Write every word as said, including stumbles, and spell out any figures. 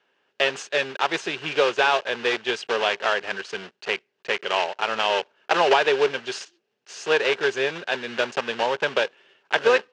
And and obviously he goes out, and they just were like, all right, Henderson, take take it all. I don't know. I don't know why they wouldn't have just slid Akers in and then done something more with him, but I feel like